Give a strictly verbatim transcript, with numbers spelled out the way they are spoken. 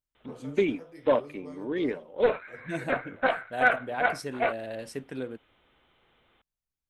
be fucking real. لا كان بيعكس الست اللي